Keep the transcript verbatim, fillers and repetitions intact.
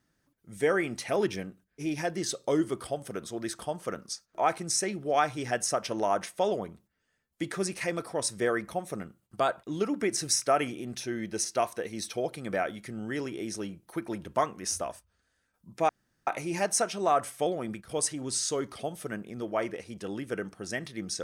very intelligent, he had this overconfidence or this confidence. I can see why he had such a large following, because he came across very confident. But little bits of study into the stuff that he's talking about, you can really easily, quickly debunk this stuff. But he had such a large following because he was so confident in the way that he delivered and presented himself.